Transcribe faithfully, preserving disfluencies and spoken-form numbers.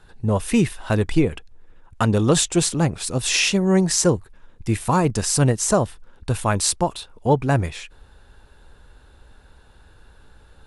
Nofif had appeared, and the lustrous lengths of shimmering silk defied the sun itself to find spot or blemish.